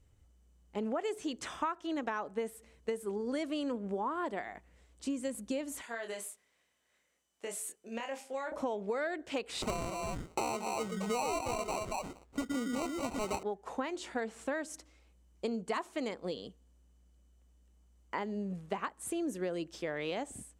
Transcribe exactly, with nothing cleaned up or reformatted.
And what is he talking about, this, this living water? Jesus gives her this, this metaphorical word picture of water that will quench her thirst indefinitely. And that seems really curious.